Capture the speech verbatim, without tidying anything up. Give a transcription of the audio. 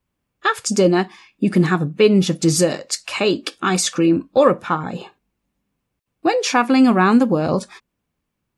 After dinner, you can have a binge of dessert, cake, ice cream, or a pie. When travelling around the world,